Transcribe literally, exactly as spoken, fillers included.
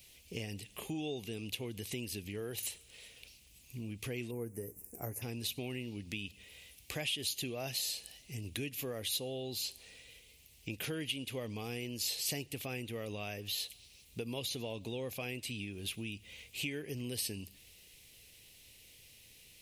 and cool them toward the things of the earth. And we pray, Lord, that our time this morning would be precious to us and good for our souls, encouraging to our minds, sanctifying to our lives, but most of all, glorifying to you as we hear and listen